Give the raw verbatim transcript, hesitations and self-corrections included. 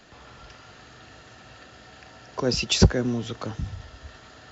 классическая музыка